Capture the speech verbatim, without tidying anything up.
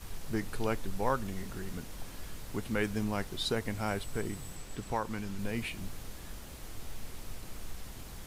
big collective bargaining agreement, which made them like the second highest paid department in the nation.